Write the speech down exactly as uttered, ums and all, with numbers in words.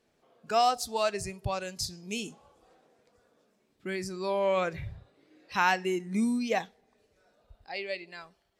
God's word is important to me. Praise the Lord. Hallelujah. Are you ready now?